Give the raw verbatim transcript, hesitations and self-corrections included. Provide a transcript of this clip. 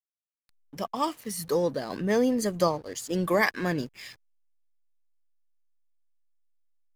The office doled out millions of dollars in grant money